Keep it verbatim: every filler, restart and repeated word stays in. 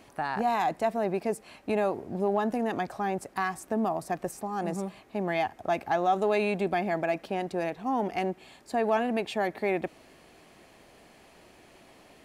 that. Yeah, definitely, because, you know, the one thing that my clients ask the most at the salon mm-hmm. is, hey, Maria, like, I love the way you do my hair, but I can't do it at home. And so I wanted to make sure I created a